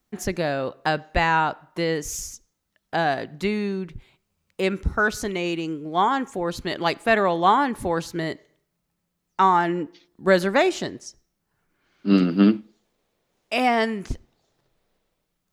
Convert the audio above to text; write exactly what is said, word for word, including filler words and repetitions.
months ago about this uh, dude impersonating law enforcement, like federal law enforcement on reservations. Mm-hmm. And